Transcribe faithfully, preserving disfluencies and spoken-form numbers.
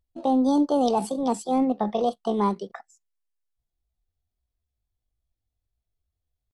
pendiente de la asignación de papeles temáticos.